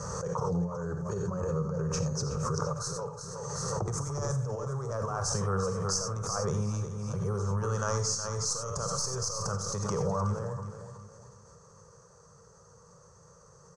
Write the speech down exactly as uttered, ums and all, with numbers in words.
like cold water, it might have a better chance of recovery. So if we had the weather we had last week, where it was like seventy-five, eighty, like it was really nice. Sometimes, say the sometimes it did get warm there.